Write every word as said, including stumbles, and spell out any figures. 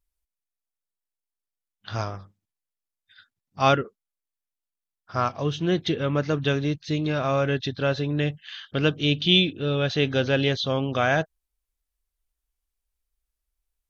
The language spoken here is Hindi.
हाँ। और हाँ, उसने चि- मतलब जगजीत सिंह और चित्रा सिंह ने मतलब एक ही अ, वैसे गजल या सॉन्ग गाया।